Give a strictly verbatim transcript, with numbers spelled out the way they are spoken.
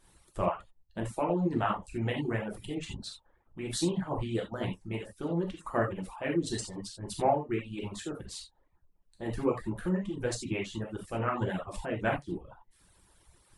thought, and following them out through many ramifications. We have seen how he at length made a filament of carbon of high resistance and small radiating surface, and through a concurrent investigation of the phenomena of high vacua,